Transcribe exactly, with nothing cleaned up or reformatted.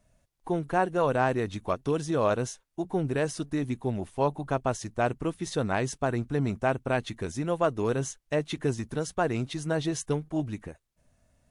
Com carga horária de quatorze horas, o Congresso teve como foco capacitar profissionais para implementar práticas inovadoras, éticas e transparentes na gestão pública.